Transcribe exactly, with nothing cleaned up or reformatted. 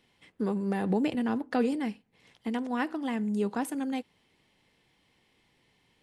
mà, mà bố mẹ nó nói một câu như thế này là năm ngoái con làm nhiều quá, sang năm nay